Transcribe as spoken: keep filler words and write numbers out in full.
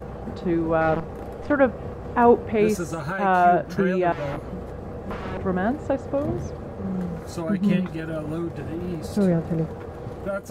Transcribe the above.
to uh, sort of outpace uh, the uh, romance, I suppose. So I can't get a load to the east. That's